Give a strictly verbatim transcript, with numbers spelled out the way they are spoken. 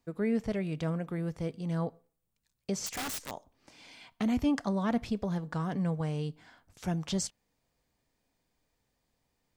You agree with it or you don't agree with it, you know, is stressful. And I think a lot of people have gotten away from just